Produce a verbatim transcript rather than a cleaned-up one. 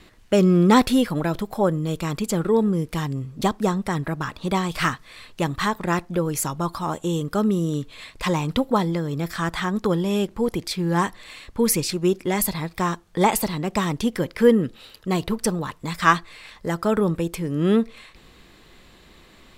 เป็นหน้าที่ของเราทุกคนในการที่จะร่วมมือกันยับยั้งการระบาดให้ได้ค่ะอย่างภาครัฐโดยสบคเองก็มีแถลงทุกวันเลยนะคะทั้งตัวเลขผู้ติดเชื้อผู้เสียชีวิตและสถานการณ์และสถานการณ์ที่เกิดขึ้นในทุกจังหวัดนะคะแล้วก็รวมไปถึง